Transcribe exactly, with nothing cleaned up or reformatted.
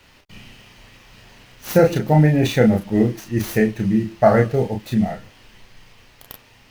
Such a combination of groups is said to be Pareto optimal.